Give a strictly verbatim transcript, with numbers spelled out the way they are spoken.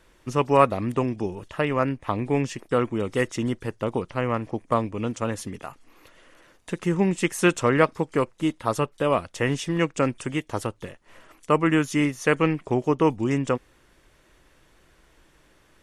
서부와 남동부 타이완 방공식별구역에 진입했다고 타이완 국방부는 전했습니다. 특히 훙식스 전략폭격기 다섯 대와 젠 십육 전투기 다섯 대, 더블유지 세븐 고고도 무인정